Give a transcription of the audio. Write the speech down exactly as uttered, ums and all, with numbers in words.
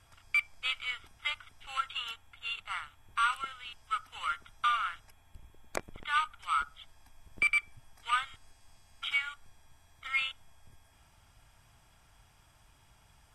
It is six fourteen p m Hourly report on stopwatch. One, two, three.